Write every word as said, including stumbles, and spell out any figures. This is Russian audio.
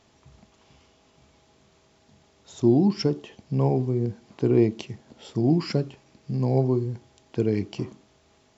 слушать новые треки слушать новые треки